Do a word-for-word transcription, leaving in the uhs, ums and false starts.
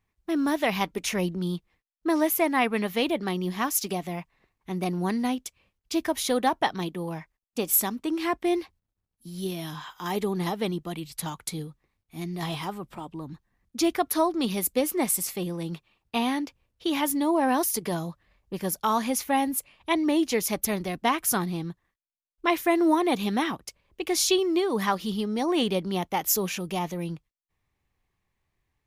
My mother had betrayed me. Melissa and I renovated my new house together, and then one night, Jacob showed up at my door. Did something happen? Yeah, I don't have anybody to talk to, and I have a problem. Jacob told me his business is failing, and he has nowhere else to go, because all his friends and majors had turned their backs on him. My friend wanted him out, because she knew how he humiliated me at that social gathering.